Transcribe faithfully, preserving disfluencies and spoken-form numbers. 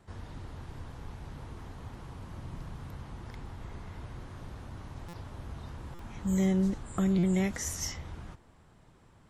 And then on your next